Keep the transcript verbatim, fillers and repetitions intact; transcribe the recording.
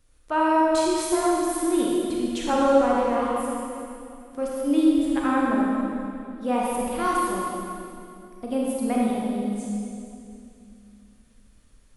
far too sound asleep to be troubled by the night, for sleep's an armor, yes, a castle, against many enemies.